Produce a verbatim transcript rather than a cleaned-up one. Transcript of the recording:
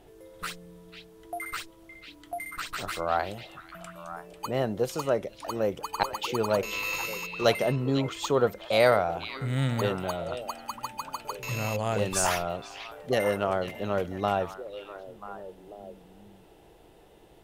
Right. Man, this is like, like, actually like, like a new sort of era mm. in, uh, in our lives. In, uh, yeah, in our, in our lives.